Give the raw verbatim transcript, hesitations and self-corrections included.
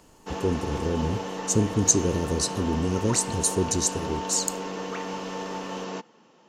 contra Roma són considerades allunyades dels fets històrics.